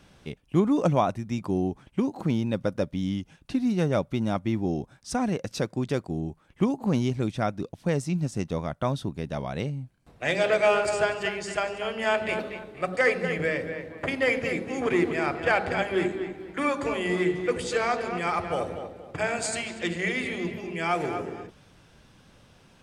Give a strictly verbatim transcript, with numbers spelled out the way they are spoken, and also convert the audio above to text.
လူလူအလွှာအသီးသီးကိုလူအခွင့်အရေးနဲ့ပတ်သက်ပြီးထိထိရောက်ရောက်ပညာပေးဖို့စတဲ့အချက်၉ချက်ကိုလူအခွင့်အရေးလှုပ်ရှားသူအဖွဲ့အစည်း၂၀ကျော်ကတောင်းဆိုခဲ့ကြပါတယ်နိုင်ငံတကာစံချိန်စံညွှန်းများနှင့်မကိုက်ညီပဲဖိနှိပ်သည့်ဥပဒေများပြဋ္ဌာန်း၍လူအခွင့်အရေးလှုပ်ရှားသူများအပေါ်ဖမ်းဆီးအရေးယူမှုများကို